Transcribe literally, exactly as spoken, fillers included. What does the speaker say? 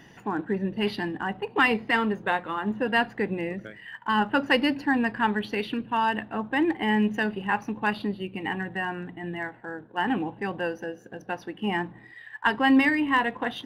Excellent presentation. I think my sound is back on, so that's good news. Okay. Uh, folks, I did turn the conversation pod open, and so if you have some questions, you can enter them in there for Glenn, and we'll field those as, as best we can. Uh, Glenn, Mary had a question